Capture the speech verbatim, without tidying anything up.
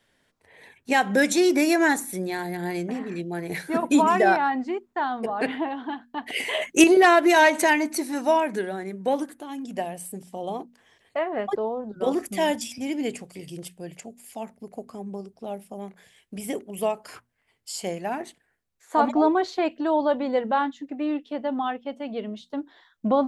Ya böceği de yemezsin yani, hani ne bileyim, hani Yok, var illa yani, cidden var. illa bir alternatifi vardır, hani balıktan gidersin falan. Evet, doğrudur Balık aslında. tercihleri bile çok ilginç, böyle çok farklı kokan balıklar falan bize uzak şeyler. Ama Saklama şekli olabilir. Ben çünkü bir ülkede markete girmiştim.